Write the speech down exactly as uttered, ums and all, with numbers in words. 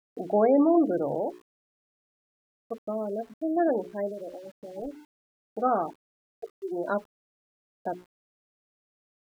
五右衛門風呂とか、なんかそんなのに入れる温泉が、こっちにあった